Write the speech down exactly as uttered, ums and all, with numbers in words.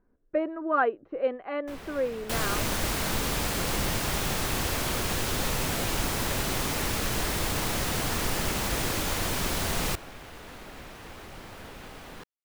Bin white in N three now.